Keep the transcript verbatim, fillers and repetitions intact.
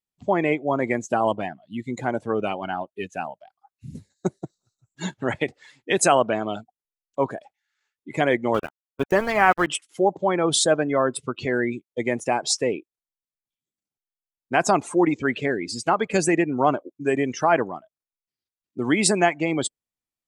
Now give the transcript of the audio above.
point eight one against Alabama. You can kind of throw that one out. It's Alabama. Right? It's Alabama. Okay. You kind of ignore that. But then they averaged four point oh seven yards per carry against App State. And that's on forty-three carries. It's not because they didn't run it. They didn't try to run it. The reason that game was